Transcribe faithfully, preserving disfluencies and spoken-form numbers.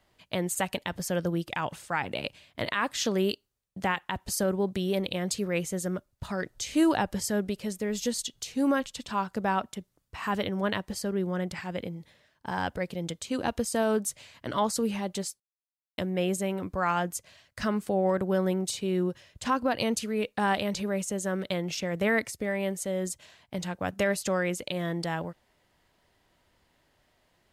and second episode of the week out Friday. And actually, that episode will be an anti-racism part two episode because there's just too much to talk about to have it in one episode. We wanted to have it in, uh, break it into two episodes. And also we had just amazing broads come forward willing to talk about anti uh, anti-racism and share their experiences and talk about their stories. And uh, we're